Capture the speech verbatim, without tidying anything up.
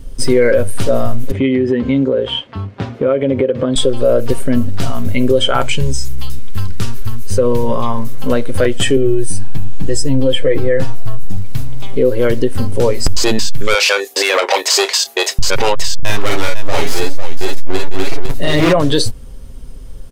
Here, if, um, if you're using English, you are going to get a bunch of uh, different um, English options. So um, like if I choose this English right here, you'll hear a different voice. Since version zero point six, it supports and voices. And you don't just